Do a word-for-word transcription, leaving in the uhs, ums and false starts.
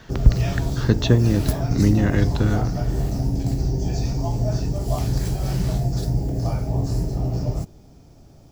Хотя нет, меня это...